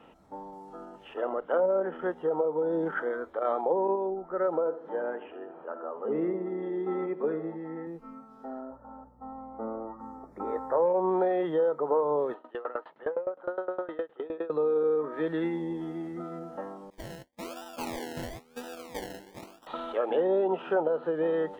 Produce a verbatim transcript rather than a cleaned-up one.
Чем дальше, тем выше домов громоздящиеся глыбы. Бетонные гвозди в распятое тело ввели. Все меньше на свете